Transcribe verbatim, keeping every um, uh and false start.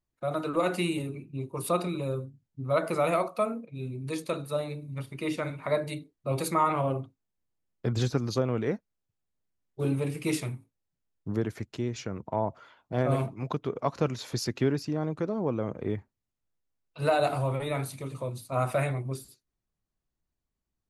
فانا دلوقتي الكورسات اللي بركز عليها اكتر الديجيتال ديزاين فيريفيكيشن الحاجات دي لو تسمع عنها برضه. الديجيتال ديزاين والايه؟ والفيريفيكيشن. فيريفيكيشن، اه. يعني اه ممكن ت- اكتر في السكيورتي يعني كده ولا ايه؟ لا لا هو بعيد عن السكيورتي خالص، هفهمك بص.